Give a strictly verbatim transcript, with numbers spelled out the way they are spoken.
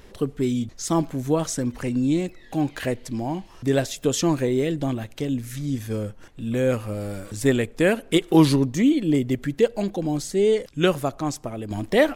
Notre pays, sans pouvoir s'imprégner concrètement de la situation réelle dans laquelle vivent leurs électeurs. Et aujourd'hui, les députés ont commencé leurs vacances parlementaires.